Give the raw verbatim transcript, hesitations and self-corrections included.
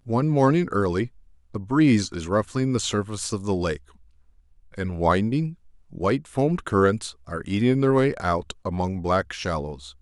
One morning early, a breeze is ruffling the surface of the lake, and winding, white-foamed currents are eating their way out among black shallows.